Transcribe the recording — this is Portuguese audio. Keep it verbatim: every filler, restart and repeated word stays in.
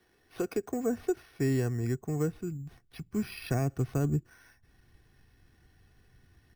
Só que é conversa feia, amiga. Conversa, tipo, chata, sabe?